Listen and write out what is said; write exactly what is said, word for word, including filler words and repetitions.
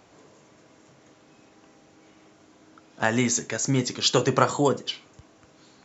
алиса косметика что ты проходишь